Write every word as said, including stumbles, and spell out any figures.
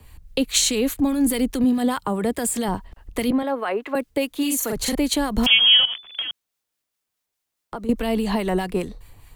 एक शेफ म्हणून जरी तुम्ही मला आवडत असला तरी मला वाईट वाटते की स्वच्छतेच्या अभाव अभिप्राय लिहायला लागेल.